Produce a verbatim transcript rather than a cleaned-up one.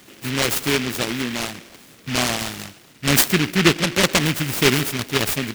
E nós temos aí uma, uma, uma estrutura completamente diferente na criação de